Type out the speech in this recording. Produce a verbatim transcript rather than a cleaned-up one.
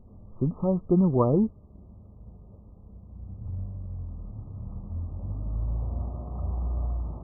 since I've been away?